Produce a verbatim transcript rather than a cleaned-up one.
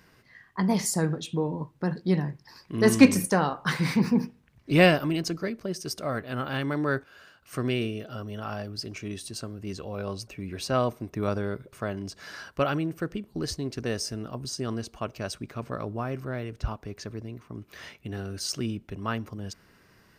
And there's so much more, but you know, that's good to Mm. start. Yeah, I mean, it's a great place to start. And I remember for me, I mean, I was introduced to some of these oils through yourself and through other friends. But I mean, for people listening to this, and obviously on this podcast, we cover a wide variety of topics, everything from, you know, sleep and mindfulness